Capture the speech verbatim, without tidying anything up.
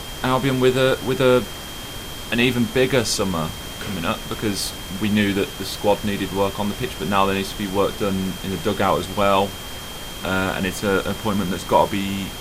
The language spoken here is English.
Albion with a with a an even bigger summer coming up, because we knew that the squad needed work on the pitch, but now there needs to be work done in the dugout as well, uh, and it's an appointment that's got to be